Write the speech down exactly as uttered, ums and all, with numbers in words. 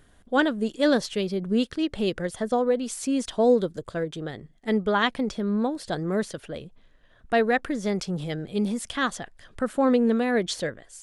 One of the illustrated weekly papers has already seized hold of the clergyman, and blackened him most unmercifully, by representing him in his cassock performing the marriage service.